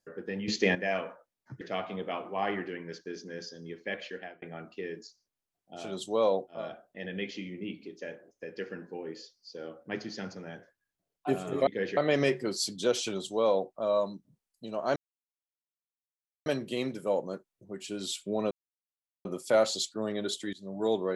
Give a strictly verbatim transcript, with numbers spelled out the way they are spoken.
but then you stand out. You're talking about why you're doing this business and the effects you're having on kids. Uh, as well. Uh, and it makes you unique. It's that, that different voice. So my two cents on that. If, uh, if I, I may make a suggestion as well. Um, you know, I'm in game development, which is one of the fastest growing industries in the world right